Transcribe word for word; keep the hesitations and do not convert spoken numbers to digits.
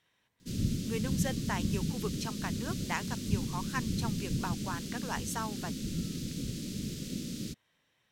Người nông dân tại nhiều khu vực trong cả nước đã gặp nhiều khó khăn trong việc bảo quản các loại rau và